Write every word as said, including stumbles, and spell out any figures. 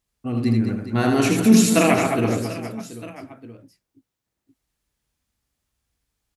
رونالدينيو ده ما ما شفتوش الصراحه لحد دلوقتي.